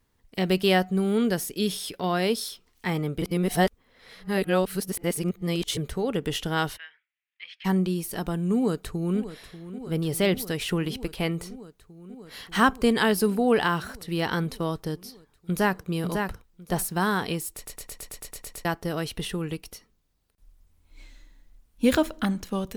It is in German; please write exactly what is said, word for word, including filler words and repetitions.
Er begehrt nun, dass ich euch, einen bestimmten im Tode bestrafe. Ich kann dies aber nur tun, wenn ihr selbst euch schuldig bekennt. Habt denn also wohl Acht, wie ihr antwortet, und sagt mir, ob das wahr ist, dass er euch beschuldigt. Hierauf antwortete